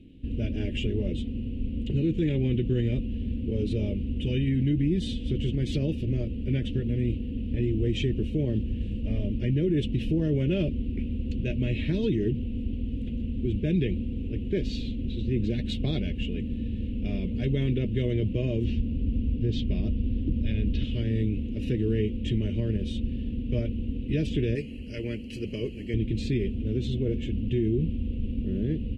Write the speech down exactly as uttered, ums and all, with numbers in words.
that actually was. Another thing I wanted to bring up was um, to all you newbies, such as myself, I'm not an expert in any, any way, shape, or form. Um, I noticed before I went up that my halyard was bending like this. This is the exact spot, actually. Um, I wound up going above this spot and tying a figure eight to my harness. But yesterday, I went to the boat. Again, you can see it. Now, this is what it should do. All right.